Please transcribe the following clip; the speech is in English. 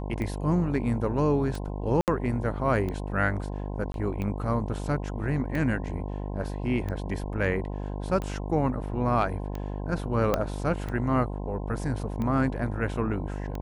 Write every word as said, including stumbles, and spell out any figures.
It is only in the lowest or in the highest ranks that you encounter such grim energy as he has displayed, such scorn of life, as well as such remarkable presence of mind and resolution.